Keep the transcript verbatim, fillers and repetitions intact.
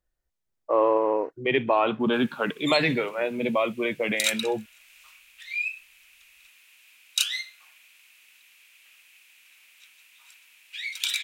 अ, मेरे बाल पूरे खड़े, इमेजिन करो मैं, मेरे बाल पूरे खड़े हैं, नो